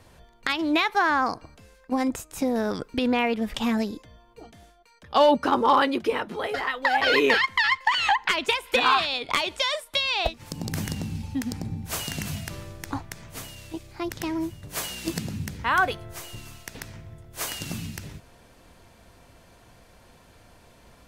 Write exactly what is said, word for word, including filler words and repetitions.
I never want to be married with Kelly. Oh, come on. You can't play that way. I just did. I just did. Oh, hi, Kelly. Howdy.